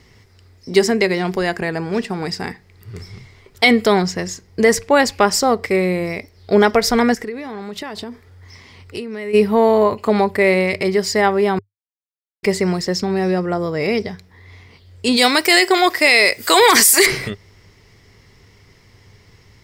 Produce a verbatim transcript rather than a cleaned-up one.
yo sentía que yo no podía creerle mucho a Moisés. Uh-huh. Entonces, después pasó que una persona me escribió, una muchacha, y me dijo como que ellos se habían... que si Moisés no me había hablado de ella. Y yo me quedé como que... ¿Cómo así?